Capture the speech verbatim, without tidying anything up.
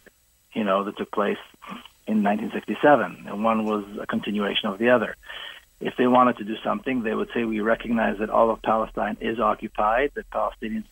you know, that took place in nineteen sixty-seven, and one was a continuation of the other. If they wanted to do something, they would say, we recognize that all of Palestine is occupied, that Palestinians